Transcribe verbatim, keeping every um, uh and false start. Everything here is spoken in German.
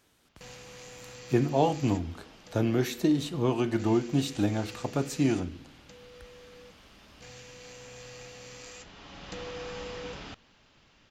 In Ordnung, dann möchte ich eure Geduld nicht länger strapazieren.